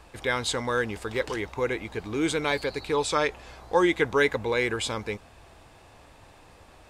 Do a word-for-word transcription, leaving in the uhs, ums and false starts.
down somewhere and you forget where you put it, you could lose a knife at the kill site, or you could break a blade or something.